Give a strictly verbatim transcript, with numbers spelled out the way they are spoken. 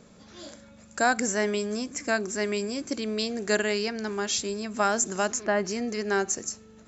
как заменить как заменить ремень грм на машине ваз двадцать один двенадцать